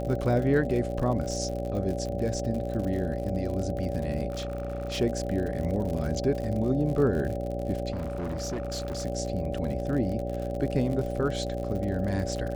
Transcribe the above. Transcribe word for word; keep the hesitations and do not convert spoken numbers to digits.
The clavier gave promise of its destined career in the Elizabethan age. Shakespeare immortalized it, and William Byrd, fifteen forty-six to sixteen twenty-three, became the first clavier master.